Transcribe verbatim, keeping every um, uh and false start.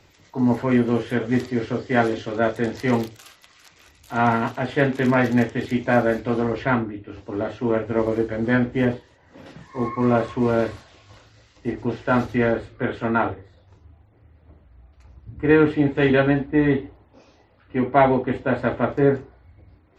como foi o dos servicios sociales ou da atención a, a xente máis necesitada en todos os ámbitos, polas súas drogodependencias ou polas súas circunstancias personales. Creo sinceramente que o pago que estás a facer